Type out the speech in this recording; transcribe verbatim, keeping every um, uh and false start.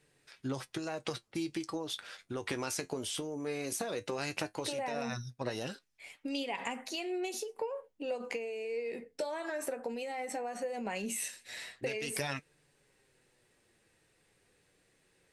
Los platos típicos, lo que más se consume, ¿sabe? Todas estas cositas Claro. por allá. Mira, aquí en México lo que toda nuestra comida es a base de maíz. De Es picar.